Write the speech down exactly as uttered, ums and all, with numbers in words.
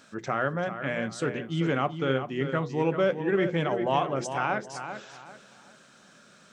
retirement, retirement and start to even up the, the incomes a little bit, you're going to be paying a lot less tax.